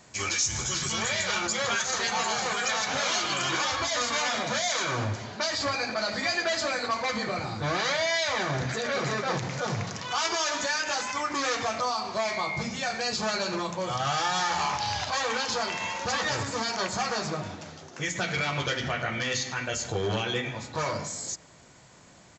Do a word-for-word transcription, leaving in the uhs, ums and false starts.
Best one bana, pigani best one makofi bana. Kama unaenda studio ukatoa ngoma, pigia best one makofi. Ah. Oh, best one. Pigia sisi hata fathers bana. Instagram utanipata mesh underscore wallen of course.